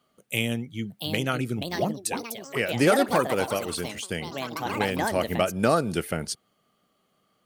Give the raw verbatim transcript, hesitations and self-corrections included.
and you and may not even may not want even to. Want to. Yeah. yeah. The, the other part, part that I thought was interesting when talking, when talking about non-defense